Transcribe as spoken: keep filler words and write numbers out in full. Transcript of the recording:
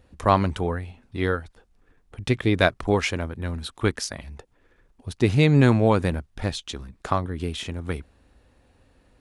promontory, the earth, particularly that portion of it known as quicksand, was to him no more than a pestilent congregation of vapor.